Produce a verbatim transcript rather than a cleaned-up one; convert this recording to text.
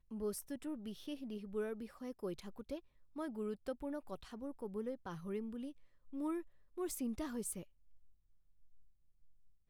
বস্তুটোৰ বিশেষ দিশবোৰৰ বিষয়ে কৈ থাকোঁতে মই গুৰুত্বপূৰ্ণ কথাবোৰ ক'বলৈ পাহৰিম বুলি মোৰ মোৰ চিন্তা হৈছে।